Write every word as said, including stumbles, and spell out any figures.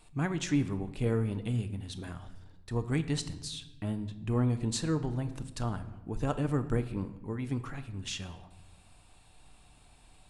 My retriever will carry an egg in his mouth to a great distance and during a considerable length of time without ever breaking or even cracking the shell.